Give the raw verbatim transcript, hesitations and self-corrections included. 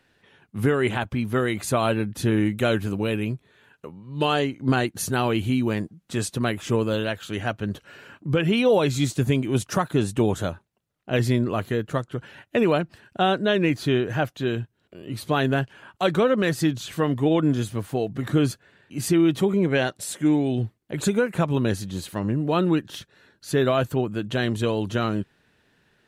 very happy, very excited to go to the wedding. My mate Snowy, he went just to make sure that it actually happened. But he always used to think it was Trucker's daughter, as in like a truck. Anyway, uh, no need to have to explain that. I got a message from Gordon just before because, you see, we were talking about school. Actually, I got a couple of messages from him. One which said, I thought that James Earl Jones